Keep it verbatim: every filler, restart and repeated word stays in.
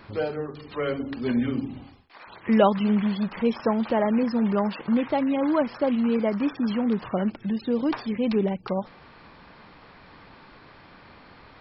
Lors d'une visite récente à la Maison-Blanche, Netanyahou a salué la décision de Trump de se retirer de l'accord